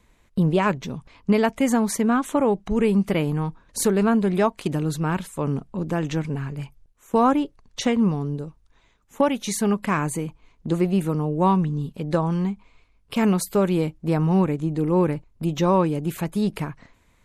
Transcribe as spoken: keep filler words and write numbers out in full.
In viaggio, nell'attesa a un semaforo oppure in treno, sollevando gli occhi dallo smartphone o dal giornale. Fuori c'è il mondo. Fuori ci sono case dove vivono uomini e donne che hanno storie di amore, di dolore, di gioia, di fatica,